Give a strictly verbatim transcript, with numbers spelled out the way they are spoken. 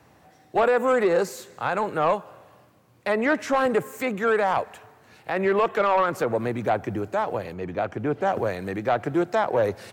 whatever it is, I don't know, and you're trying to figure it out. And you're looking all around and say, well, maybe God could do it that way, and maybe God could do it that way, and maybe God could do it that way.